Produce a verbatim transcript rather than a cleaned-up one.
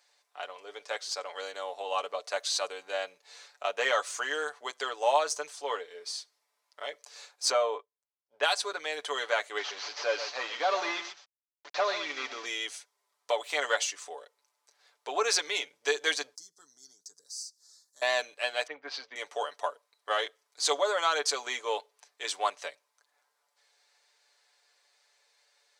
I don't live in Texas. I don't really know a whole lot about Texas other than uh, they are freer with their laws than Florida is, right? So that's what a mandatory evacuation is. It says, hey, you got to leave. We're telling you you need to leave, but we can't arrest you for it. But what does it mean? There's a deeper meaning to this, and and I think this is the important part, right? So whether or not it's illegal is one thing.